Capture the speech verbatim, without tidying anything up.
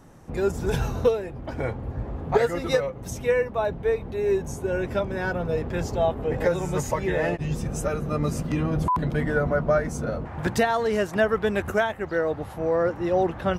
Goes to the hood. Doesn't get the, scared by big dudes that are coming at him that he pissed off with because a little mosquito. Did you see the size of the mosquito? It's fucking bigger than my bicep. Vitaly has never been to Cracker Barrel before, the old country.